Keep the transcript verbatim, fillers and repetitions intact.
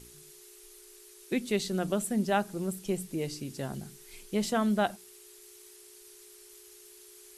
üç yaşına basınca aklımız kesti yaşayacağına. Yaşamda